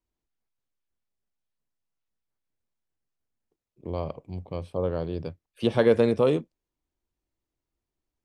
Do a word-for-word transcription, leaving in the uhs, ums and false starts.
لا، ممكن اتفرج عليه ده. في حاجة تاني طيب؟